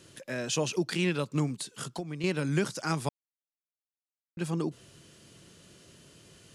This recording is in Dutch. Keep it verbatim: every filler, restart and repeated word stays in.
uh, zoals Oekraïne dat noemt, gecombineerde luchtaanvallen van de Oekraïne.